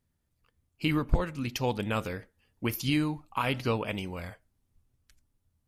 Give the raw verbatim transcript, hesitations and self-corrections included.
He reportedly told another, "With you, I'd go anywhere".